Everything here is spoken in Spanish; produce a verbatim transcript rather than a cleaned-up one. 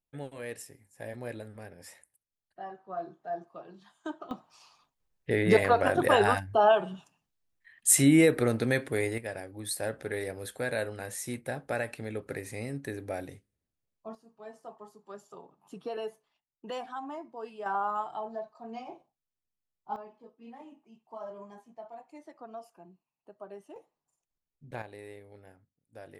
moverse, sabe mover las manos. Tal cual, tal cual. Qué Yo bien, creo que te vale. puede Ah, gustar. sí, de pronto me puede llegar a gustar, pero deberíamos cuadrar una cita para que me lo presentes, vale. Por supuesto, por supuesto. Si quieres, déjame, voy a hablar con él, a ver qué opina y, y cuadro una cita para que se conozcan. ¿Te parece? Dale de una, dale.